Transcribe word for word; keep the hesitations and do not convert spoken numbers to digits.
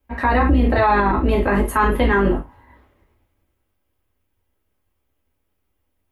caras mientras, mientras están cenando.